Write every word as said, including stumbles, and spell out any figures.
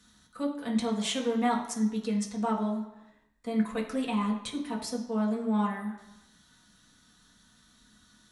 Cook until the sugar melts and begins to bubble. Then quickly add two cups of boiling water.